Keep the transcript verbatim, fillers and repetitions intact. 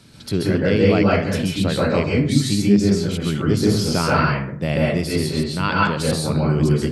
So are they like, like to teach, like, okay, if you see this in the street, this is a sign that this is not just someone who is